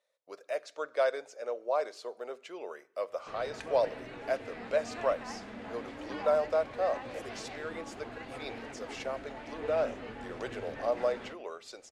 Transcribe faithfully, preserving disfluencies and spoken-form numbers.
With expert guidance and a wide assortment of jewelry of the highest quality at the best price, go to Blue Nile dot com and experience the convenience of shopping Blue Nile, the original online jeweler since